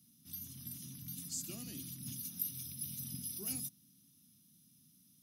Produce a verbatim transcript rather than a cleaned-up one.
Stunning. Breath.